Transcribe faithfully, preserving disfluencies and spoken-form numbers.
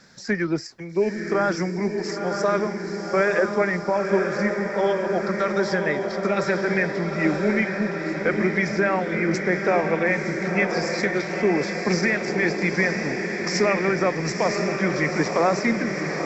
Conselho da Cimedouro traz um grupo responsável para atuar em pauta alusivo ao, ao Cantar das Janeiras. Terá certamente um dia único, a previsão e o expectável é entre quinhentas e seiscentas pessoas presentes neste evento que será realizado no Espaço Multiusos em Freixo para a Sintra.